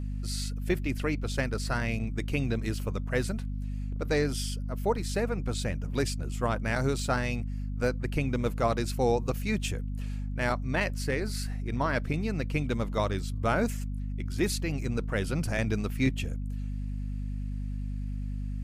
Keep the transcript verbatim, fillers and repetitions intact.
fifty-three percent are saying the kingdom is for the present, but there's forty-seven percent of listeners right now who are saying that the kingdom of God is for the future. Now, Matt says, in my opinion, the kingdom of God is both existing in the present and in the future.